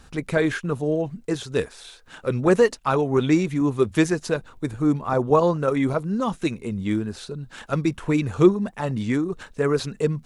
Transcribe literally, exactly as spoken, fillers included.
application of all is this, and with it I will relieve you of a visitor with whom I well know you have nothing in unison, and between whom and you there is an imp